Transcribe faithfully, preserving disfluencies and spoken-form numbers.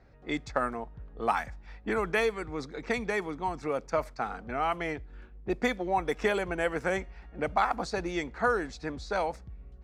eternal life. You know, David was, King David was going through a tough time. You know, I mean, the people wanted to kill him and everything. And the Bible said he encouraged himself